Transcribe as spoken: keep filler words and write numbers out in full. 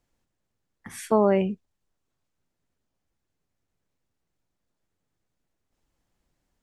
Foi.